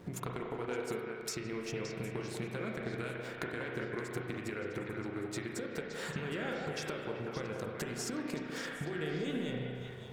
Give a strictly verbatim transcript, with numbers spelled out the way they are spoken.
в которую попадаются все эти очень опытные пользователи интернета, когда копирайтеры просто передирают друг друга эти рецепты. Но я, почитав вот буквально там три ссылки, более-менее